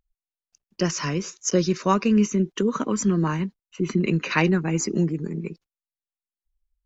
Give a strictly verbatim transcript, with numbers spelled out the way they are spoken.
Das heißt, solche Vorgänge sind durchaus normal, sie sind in keiner Weise ungewöhnlich.